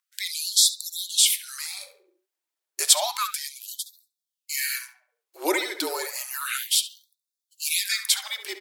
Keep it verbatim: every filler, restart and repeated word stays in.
Because for me, it's all about the individual. And what are you doing in your house? You think too many people